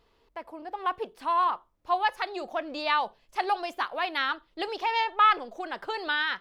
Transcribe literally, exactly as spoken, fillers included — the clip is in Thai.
แต่คุณก็ต้องรับผิดชอบเพราะว่าฉันอยู่คนเดียวฉันลงไปสระว่ายน้ำแล้วมีแค่แม่บ้านของคุณอ่ะขึ้นมา